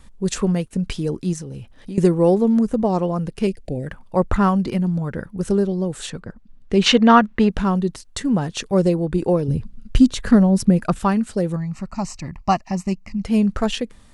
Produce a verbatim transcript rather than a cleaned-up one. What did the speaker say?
which will make them peel easily. Either roll them with a bottle on the cake board or pound in a mortar with a little loaf sugar. They should not be pounded too much or they will be oily. Peach kernels make a fine flavoring for custard, but as they contain prussic